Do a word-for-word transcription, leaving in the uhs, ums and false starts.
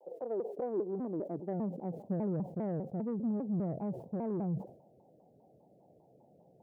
Australia, Australia,